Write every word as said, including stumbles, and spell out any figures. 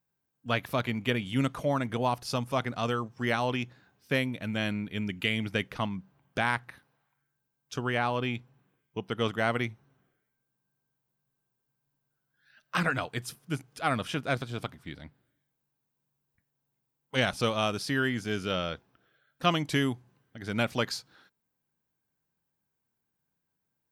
like fucking get a unicorn and go off to some fucking other reality thing, and then in the games they come back to reality. Whoop, there goes gravity. I don't know. It's I don't know. Shit, that's just fucking confusing. But yeah, so uh, the series is uh, coming to, like I said, Netflix.